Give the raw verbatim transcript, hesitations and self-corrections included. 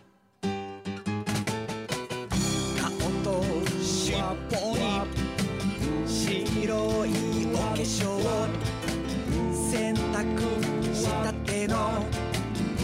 と尻尾に白いお化粧、洗濯したての